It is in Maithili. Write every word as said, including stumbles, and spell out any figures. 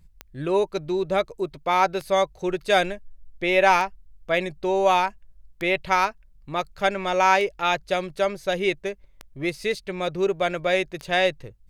लोक दूधक उत्पादसँ खुरचन, पेड़ा, पानितोआ, पेठा, मक्खन मलाइ आ चमचम सहित विशिष्ट मधुर बनबैत छथि।